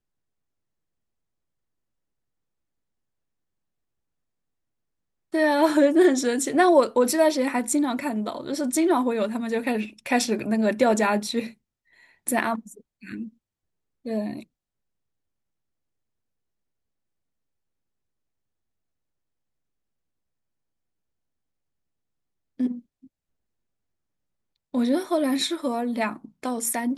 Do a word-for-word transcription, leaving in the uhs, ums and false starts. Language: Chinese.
对啊，我觉得很神奇。那我我这段时间还经常看到，就是经常会有他们就开始开始那个掉家具在阿姆斯特丹。对，嗯，我觉得荷兰适合两到三